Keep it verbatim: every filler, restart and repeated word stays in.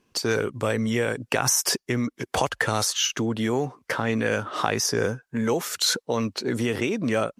bei mir Gast im Podcast-Studio, keine heiße Luft. Und wir reden ja